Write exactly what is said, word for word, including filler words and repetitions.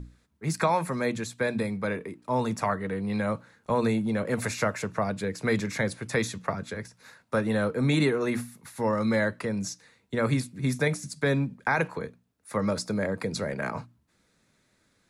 he's calling for major spending, but it only targeted, you know, only, you know, infrastructure projects, major transportation projects. But, you know, immediately f- for Americans, you know, he's he thinks it's been adequate for most Americans right now.